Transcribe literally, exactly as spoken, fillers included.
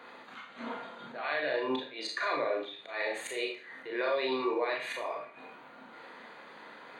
The island is covered by a thick, billowing white fog.